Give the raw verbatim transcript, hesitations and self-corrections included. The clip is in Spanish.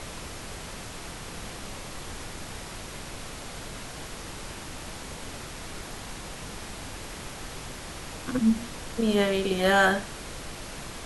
Mi debilidad.